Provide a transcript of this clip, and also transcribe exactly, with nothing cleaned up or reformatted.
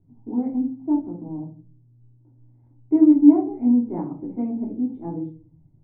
were inseparable. There was never any doubt that they had each other's